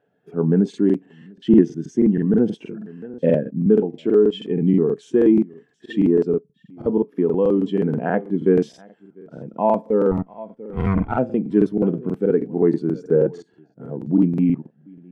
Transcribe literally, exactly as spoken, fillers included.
her ministry. She is the senior minister at Middle Church in New York City. She is a public theologian, an activist, an author. I think just one of the prophetic voices that uh, we need